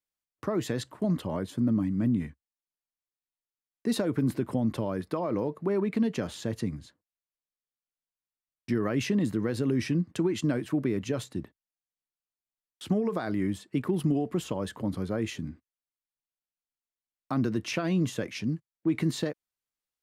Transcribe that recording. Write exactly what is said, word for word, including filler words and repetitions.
Process Quantize from the main menu. This opens the Quantize dialog where we can adjust settings. Duration is the resolution to which notes will be adjusted. Smaller values equals more precise quantization. Under the Change section, we can set